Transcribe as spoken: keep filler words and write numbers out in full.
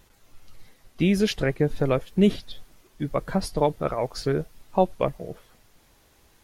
Diese Strecke verläuft nicht über Castrop-Rauxel Hbf.